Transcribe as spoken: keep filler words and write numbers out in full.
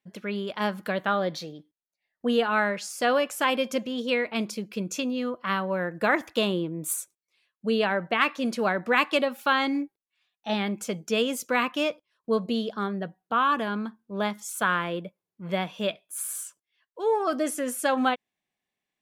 three of Garthology. We are so excited to be here and to continue our Garth games. We are back into our bracket of fun, and today's bracket will be on the bottom left side, the hits. Oh, this is so much.